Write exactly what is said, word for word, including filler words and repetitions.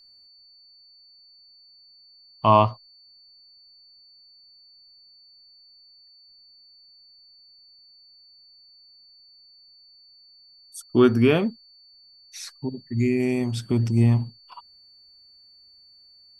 اه. سكويد جيم. سكويد جيم سكويد جيم.